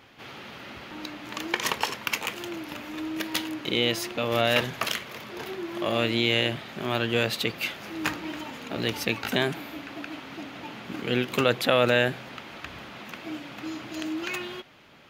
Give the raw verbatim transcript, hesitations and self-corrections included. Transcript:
ये इसका वायर और ये है हमारा जॉयस्टिक, आप देख सकते हैं बिल्कुल अच्छा वाला है।